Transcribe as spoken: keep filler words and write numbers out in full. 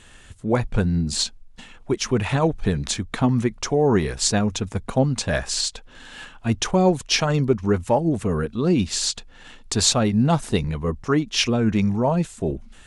weapons, which would help him to come victorious out of the contest. A twelve-chambered revolver at least, to say nothing of a breech-loading rifle.